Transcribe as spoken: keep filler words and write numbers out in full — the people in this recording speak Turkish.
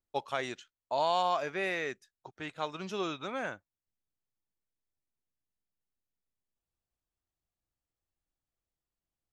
Ok hayır. Aa evet. Kupayı kaldırınca oluyordu değil mi?